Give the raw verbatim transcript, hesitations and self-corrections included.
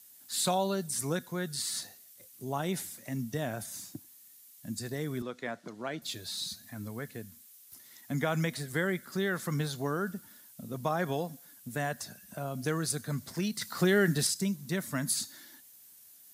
solids, liquids, life and death. And today we look at the righteous and the wicked. And God makes it very clear from his word, the Bible, that uh, there is a complete, clear, and distinct difference